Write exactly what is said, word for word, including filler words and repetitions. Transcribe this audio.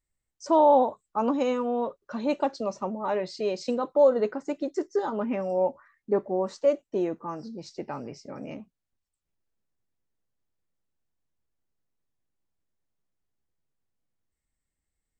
そう、あの辺を貨幣価値の差もあるし、シンガポールで稼ぎつつ、あの辺を旅行してっていう感じにしてたんですよね。